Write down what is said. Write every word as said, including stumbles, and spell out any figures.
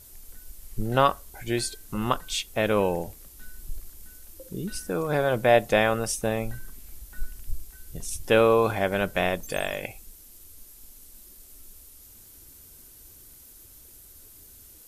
Not produced much at all. Are you still having a bad day on this thing? You're still having a bad day.